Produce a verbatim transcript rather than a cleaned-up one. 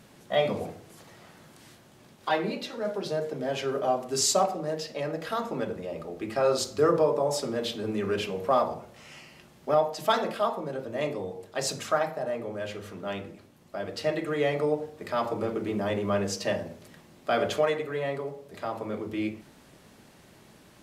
angle. I need to represent the measure of the supplement and the complement of the angle because they're both also mentioned in the original problem. Well, to find the complement of an angle, I subtract that angle measure from ninety. If I have a ten degree angle, the complement would be ninety minus ten. If I have a twenty degree angle, the complement would be